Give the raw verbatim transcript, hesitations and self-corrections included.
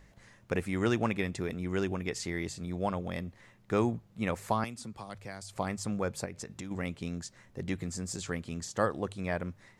But if you really want to get into it and you really want to get serious and you want to win, go, you know, find some podcasts, find some websites that do rankings, that do consensus rankings, start looking at them